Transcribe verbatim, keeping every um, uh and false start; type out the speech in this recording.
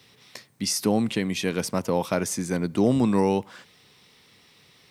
بیستم که میشه قسمت آخر سیزن دومون رو